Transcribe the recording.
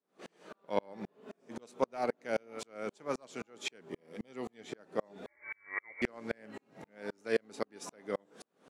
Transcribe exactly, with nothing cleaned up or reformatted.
o gospodarkę, że trzeba zacząć od siebie. My również jako czempiony zdajemy sobie z tego